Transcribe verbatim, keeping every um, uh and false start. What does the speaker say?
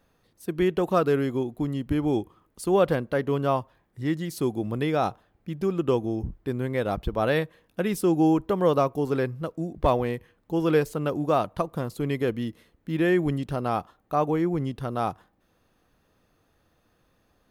စစ်ပေးဒုက္ခသည်တွေကိုအကူအညီပေးဖို့အစိုးရထံတိုက်တွန်းကြောင်းအရေးကြီးဆိုကိုမနေ့ကပြည်သူ့လွှတ်တော်ကိုတင်သွင်းခဲ့တာဖြစ်ပါတယ်။အဲ့ဒီဆိုကိုတပ်မတော်သားကိုယ်စားလှယ်နှစ်ဦးအပါအဝင်ကိုယ်စားလှယ်ဆယ်နှစ်ဦးကထောက်ခံဆွေးနွေးခဲ့ပြီးပြည်ထောင်စုဝန်ကြီးဌာနကာကွယ်ရေးဝန်ကြီးဌာန